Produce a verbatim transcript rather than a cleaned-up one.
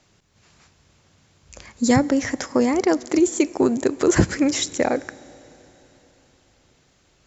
я бы их отхуярил в три секунды было бы ништяк